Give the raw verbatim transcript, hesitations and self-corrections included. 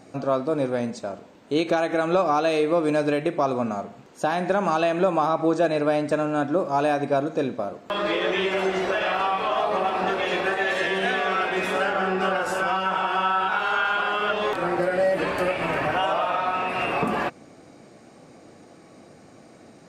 మంత్రాలతో నిర్వహించారు. ఈ కార్యక్రమంలో ఆలయ ఈవో వినోద్ రెడ్డి పాల్గొన్నారు. సాయంత్రం ఆలయంలో మహాపూజ నిర్వహించనున్నట్లు ఆలయ అధికారులు తెలిపారు.